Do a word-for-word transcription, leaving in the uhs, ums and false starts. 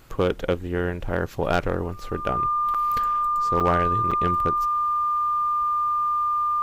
output of your entire full adder once we're done. So wiring the inputs